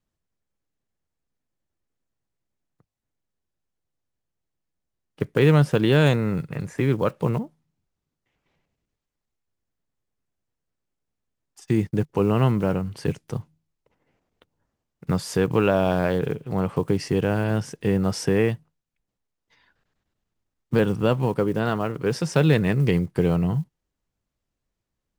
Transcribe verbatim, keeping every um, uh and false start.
Que Spider-Man salía en, en Civil War, po, ¿no? Sí, después lo nombraron, ¿cierto? No sé, por la, el, bueno, el juego que hicieras, eh, no sé, ¿verdad? Por Capitana Marvel, pero eso sale en Endgame, creo, ¿no?